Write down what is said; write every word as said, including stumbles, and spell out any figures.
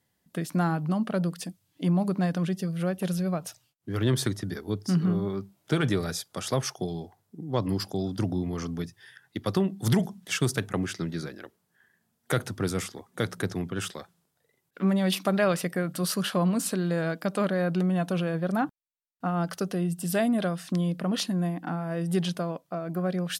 то есть на одном продукте, и могут на этом жить и выживать и развиваться. Вернемся к тебе. Вот угу. э, ты родилась, пошла в школу, в одну школу, в другую, может быть, и потом вдруг решила стать промышленным дизайнером. Как это произошло? Как ты к этому пришла? Мне очень понравилось, я когда-то услышала мысль, которая для меня тоже верна. Кто-то из дизайнеров, не промышленный, а из диджитал, говорил,